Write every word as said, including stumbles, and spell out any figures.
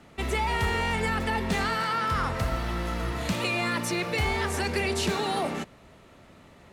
День ото дня я тебе закричу.